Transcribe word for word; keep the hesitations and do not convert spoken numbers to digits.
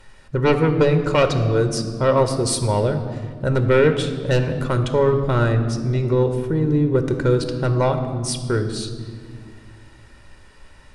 The riverbank cottonwoods are also smaller, and the birch and contour pines mingle freely with the coast hemlock and spruce.